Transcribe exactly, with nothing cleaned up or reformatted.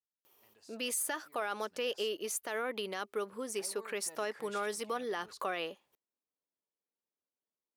বিশ্বাস কৰা মতে এই ইষ্টাৰৰ দিনা প্ৰভু যীশুখ্ৰীষ্টই পুনৰ্জীৱন লাভ কৰে।